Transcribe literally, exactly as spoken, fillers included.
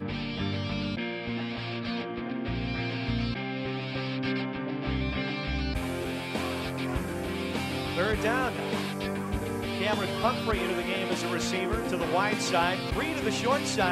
Third down. Cameron Pumphrey into the game as a receiver to the wide side, three to the short side.